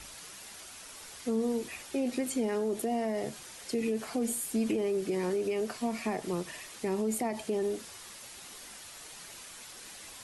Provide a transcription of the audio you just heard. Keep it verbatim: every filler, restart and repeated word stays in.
嗯，因为之前我在就是靠西边一点，然后那边靠海嘛，然后夏天